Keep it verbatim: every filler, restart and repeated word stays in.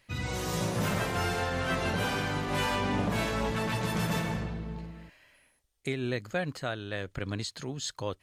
Il-gvern tal-Prim Ministru Scott